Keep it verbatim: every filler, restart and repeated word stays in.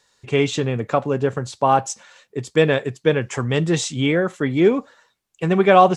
in a couple of different spots. It's been a it's been a tremendous year for you. And then we got all the